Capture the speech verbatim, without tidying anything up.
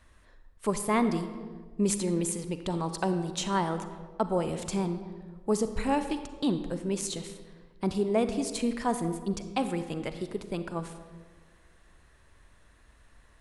For Sandy, Mister and Missus MacDonald's only child, a boy of ten, was a perfect imp of mischief, and he led his two cousins into everything that he could think of.